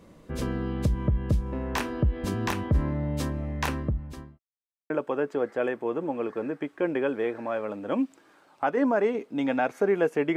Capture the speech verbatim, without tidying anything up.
புதைச்சி வச்சாலே போதும், உங்களுக்கு வந்து பிக்கண்டுகள் வேகமாக வளர்ந்துடும். அதே மாதிரி நீங்கள் நர்சரியில் செடி